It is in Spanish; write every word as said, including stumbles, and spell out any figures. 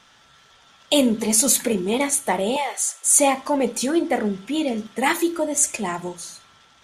Entre sus primeras tareas se acometió interrumpir el tráfico de esclavos.